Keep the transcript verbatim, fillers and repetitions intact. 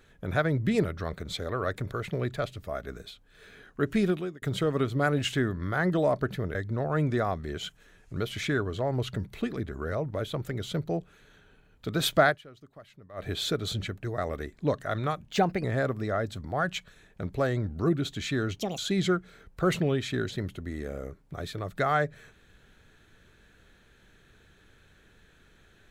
And having been a drunken sailor, I can personally testify to this. Repeatedly, the Conservatives managed to mangle opportunity, ignoring the obvious, and Mister Scheer was almost completely derailed by something as simple to dispatch as the question about his citizenship duality. Look, I'm not jumping ahead of the Ides of March and playing Brutus to Scheer's Julius Caesar. Personally, Scheer seems to be a nice enough guy.